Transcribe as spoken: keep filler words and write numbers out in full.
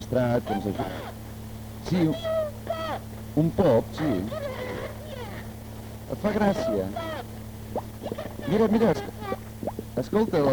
Strada, non so più. Sì, un, un po', sì. Fa gràcia. Mira, mira, ascolta